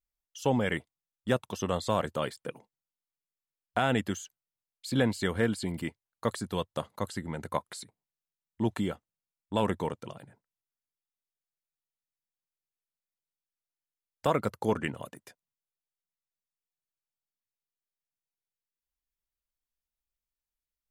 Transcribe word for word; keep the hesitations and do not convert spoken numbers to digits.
Someri, jatkosodan saaritaistelu. Äänitys, Silensio Helsinki, kaksituhattakaksikymmentäkaksi. Lukija, Lauri Kortelainen. Tarkat koordinaatit.